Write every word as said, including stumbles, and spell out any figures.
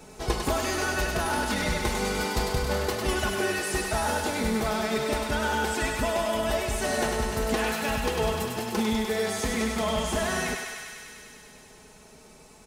Pode na verdade, pura felicidade vai tentar se convencer que acabou e ver se consegue.